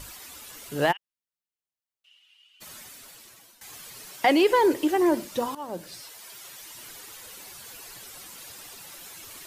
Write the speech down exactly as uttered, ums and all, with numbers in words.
That. And even even our dogs.